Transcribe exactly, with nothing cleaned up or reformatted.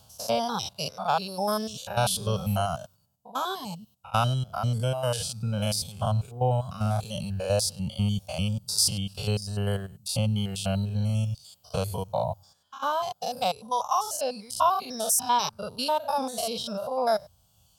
Are you orange? Absolutely not. Why? I'm, I'm gonna invest comfortable. I'm not gonna invest in anything to see kids that are ten years younger than me play football. I, okay, well also, you're talking about that, but we had a conversation before